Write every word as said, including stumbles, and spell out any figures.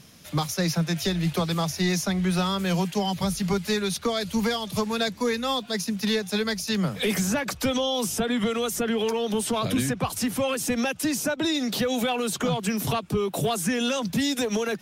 Marseille-Saint-Etienne, victoire des Marseillais cinq buts à un, mais retour en principauté. Le score est ouvert entre Monaco et Nantes. Maxime Tilliette, salut Maxime. Exactement, salut Benoît, salut Roland, bonsoir salut à tous. C'est parti fort et c'est Mathis Sabline qui a ouvert le score d'une frappe croisée limpide. Monaco